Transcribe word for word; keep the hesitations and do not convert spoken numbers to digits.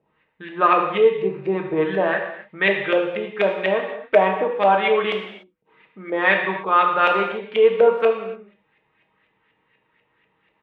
लाइये दिखदे बेल्लै में गलती कन्नै पैंट फाड़ी ओड़ी। मैं दुकानदारे गी केह् दस्सङ?